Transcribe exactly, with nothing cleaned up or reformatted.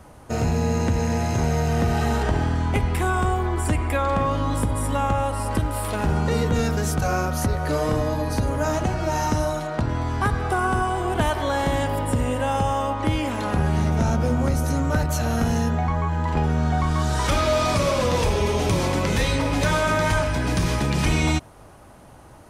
It comes, it goes, it's lost and found. It never stops, it goes right around. I thought I'd left it all behind. Have I been wasting my time? Oh, linger.